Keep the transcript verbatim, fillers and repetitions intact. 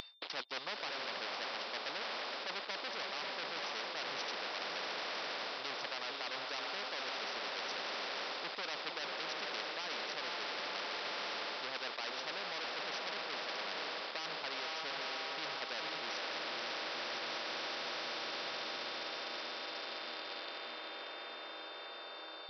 ওঠার জন্য পানির মধ্যে হাসপাতালে, তবে কতজন আহত হয়েছে তা নিশ্চিত করা যায়নি। দুর্ঘটনার কারণ জানতে তদন্ত শুরু হয়েছে। উত্তর আফ্রিকার দেশটিতে প্রায় সড়ক দুর্ঘটনা। দুই হাজার বাইশ সালে মরক্কোতে সড়ক দুর্ঘটনায় প্রাণ হারিয়েছেন তিন হাজার দুইশো।